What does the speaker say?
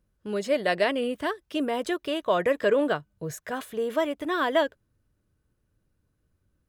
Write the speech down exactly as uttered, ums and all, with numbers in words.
मुझे लगा नहीं था कि मैं जो केक ऑर्डर करूँगा उसका फ्लेवर इतना अलग।